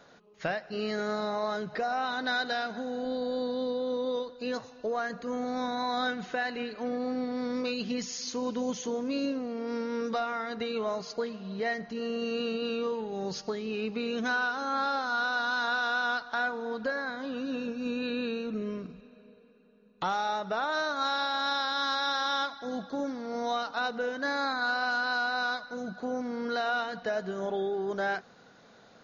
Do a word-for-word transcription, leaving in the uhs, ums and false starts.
فإن كان له إخوة فلأمه السدس من بعد وصية يوصي بها أو دين آباؤكم وأبناؤكم لا تدرون